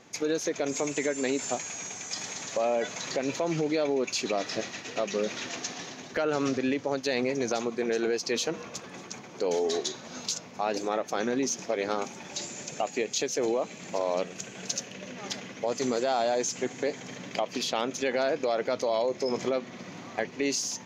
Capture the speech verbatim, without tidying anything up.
इस वजह से कंफर्म टिकट नहीं था, बट कंफर्म हो गया, वो अच्छी बात है। अब कल हम दिल्ली पहुंच जाएंगे निज़ामुद्दीन रेलवे स्टेशन। तो आज हमारा फाइनली सफ़र यहाँ काफ़ी अच्छे से हुआ और बहुत ही मज़ा आया इस ट्रिप पे। काफ़ी शांत जगह है द्वारका, तो आओ तो मतलब एटलीस्ट